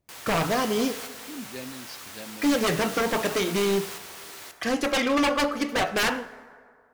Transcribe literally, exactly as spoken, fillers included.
ก่อนหน้านี้ก็ยังเห็นทำตัวปกติดีใครจะไปรู้เราก็คิดแบบนั้น